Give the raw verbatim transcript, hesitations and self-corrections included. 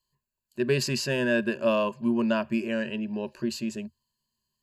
they're basically saying that uh, we will not be airing any more preseason